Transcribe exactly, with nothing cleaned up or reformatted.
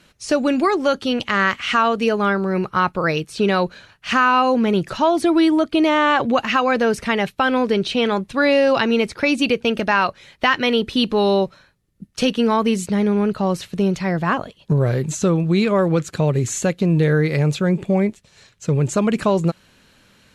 So when we're looking at how the alarm room operates, you know, how many calls are we looking at? What, how are those kind of funneled and channeled through? I mean, it's crazy to think about that many people taking all these nine one one calls for the entire valley. Right. So we are what's called a secondary answering point. So when somebody calls